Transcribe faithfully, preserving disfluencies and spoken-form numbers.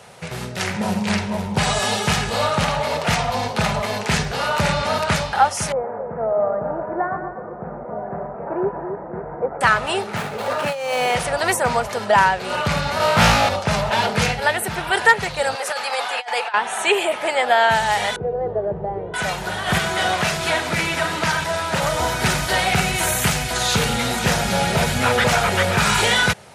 Ho scelto Nigla, Chris e Tami perché secondo me sono molto bravi. La cosa più importante è che non mi sono dimenticata i passi e quindi è andata, secondo me è andata bene, insomma.